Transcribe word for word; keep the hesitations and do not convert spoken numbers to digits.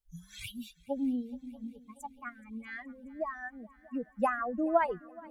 พรุ่งนี้เป็นหยุดราชการนะรู้ยังหยุดยาวด้วย